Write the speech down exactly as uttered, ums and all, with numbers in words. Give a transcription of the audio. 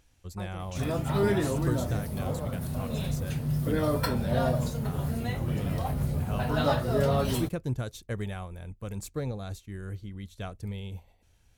Now, and um, first diagnosed, we got to talk, and I said, you know, um, we kept in touch every now and then, but in spring of last year, he reached out to me